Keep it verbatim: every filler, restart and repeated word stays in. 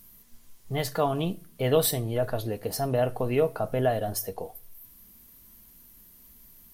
Neska honi edozein irakaslek esan beharko dio kapela eranzteko.